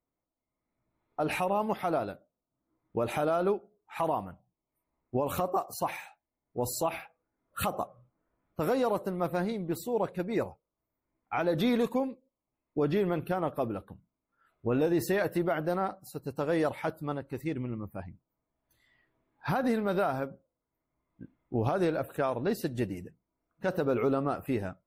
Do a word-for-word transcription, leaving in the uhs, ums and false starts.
الحرام حلالا والحلال حراما، والخطأ صح والصح خطأ. تغيرت المفاهيم بصورة كبيرة على جيلكم وجيل من كان قبلكم، والذي سيأتي بعدنا ستتغير حتما الكثير من المفاهيم. هذه المذاهب وهذه الأفكار ليست جديدة، كتب العلماء فيها